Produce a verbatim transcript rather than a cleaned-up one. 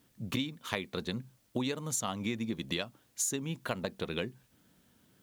green hydrogen, ഉയർന്ന സാങ്കേതികവിദ്യ, semi കണ്ടക്ടറുകൾ,